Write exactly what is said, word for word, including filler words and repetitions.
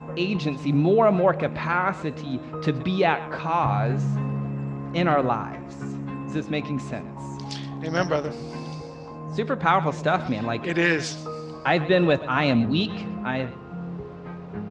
agency, more and more capacity to be at cause in our lives. Is this making sense? Amen, brother. Super powerful stuff, man. Like, it is. I've been with I am weak. I've